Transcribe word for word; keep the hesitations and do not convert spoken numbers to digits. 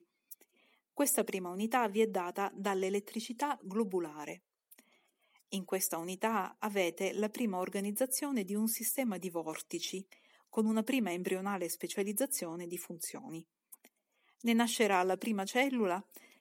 Questa prima unità vi è data dall'elettricità globulare. In questa unità avete la prima organizzazione di un sistema di vortici, con una prima embrionale specializzazione di funzioni. Ne nascerà la prima cellula